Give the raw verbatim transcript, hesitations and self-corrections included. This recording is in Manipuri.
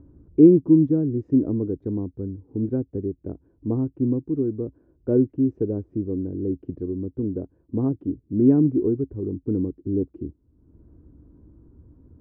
ꯏꯪ ꯀꯨꯝꯖꯥ ꯂꯤꯁꯤꯡ ꯑꯃꯒ ꯆꯃꯥꯄꯟ ꯍꯨꯝꯗ꯭ꯔꯥ ꯇꯔꯦꯠꯇ ꯃꯍꯥꯛꯀꯤ ꯃꯄꯨꯔꯣꯏꯕ ꯀꯜꯀꯤ ꯁꯗꯥꯁꯤꯕꯝꯅ ꯂꯩꯈꯤꯗ꯭ꯔꯕ ꯃꯇꯨꯡꯗ ꯃꯍꯥꯛꯀꯤ ꯃꯤꯌꯥꯝꯒꯤ ꯑꯣꯏꯕ ꯊꯧꯔꯝ ꯄꯨꯝꯅꯃꯛ ꯂꯦꯞꯈꯤ꯫